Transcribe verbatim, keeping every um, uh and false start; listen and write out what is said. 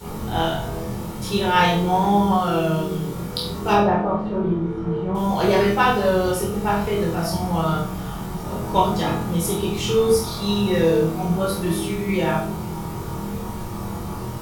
euh, tiraillement, euh, pas d'accord sur les décisions. Il n'y avait pas de, c'était pas fait de façon euh, cordiale, mais c'est quelque chose qui, euh, on bosse dessus. Il y a